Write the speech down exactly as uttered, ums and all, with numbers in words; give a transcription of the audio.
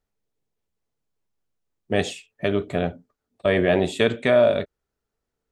ماشي، حلو الكلام. طيب يعني الشركة